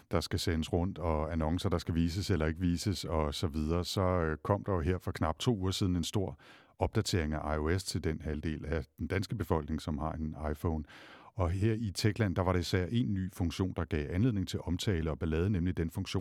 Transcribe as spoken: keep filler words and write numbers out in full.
der skal sendes rundt, og annoncer, der skal vises eller ikke vises, og så videre, så kom der jo her for knap to uger siden en stor opdatering af iOS til den halvdel af den danske befolkning, som har en iPhone. Og her i Techland, der var det især en ny funktion, der gav anledning til omtale og ballade, nemlig den funktion,